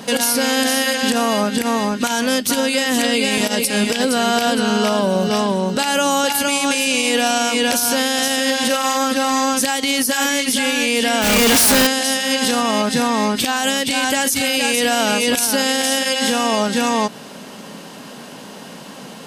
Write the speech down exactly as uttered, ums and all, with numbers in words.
جان من توی هیئت ببلا برات میمیرم جان زدی زنجیرم جان کردی تسخیرم جان